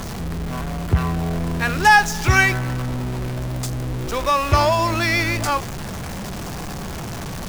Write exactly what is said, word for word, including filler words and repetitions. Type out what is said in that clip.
And let's drink to the lowly of